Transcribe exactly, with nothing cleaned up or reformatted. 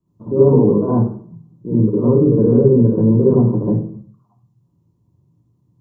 Nació en Bogotá y empezó sus inferiores en Independiente Santa Fe.